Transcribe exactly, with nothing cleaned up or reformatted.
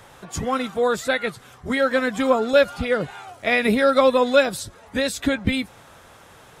twenty-four seconds. We are going to do a lift here, and here go the lifts. This could be